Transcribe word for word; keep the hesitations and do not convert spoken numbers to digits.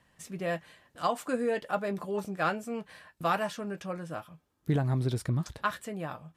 ist wieder aufgehört, aber im Großen und Ganzen war das schon eine tolle Sache. Wie lange haben Sie das gemacht? achtzehn Jahre.